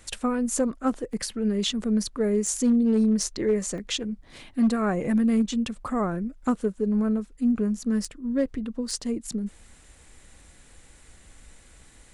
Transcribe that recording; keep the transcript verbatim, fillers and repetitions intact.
to find some other explanation for Miss Grey's seemingly mysterious action, and I am an agent of crime other than one of England's most reputable statesmen.